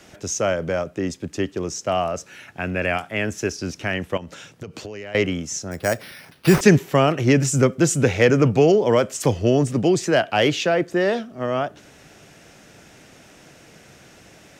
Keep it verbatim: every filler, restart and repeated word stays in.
to say about these particular stars, and that our ancestors came from the Pleiades, okay? This in front here, this is the this is the head of the bull, all right? This is the horns of the bull. See that A shape there, all right?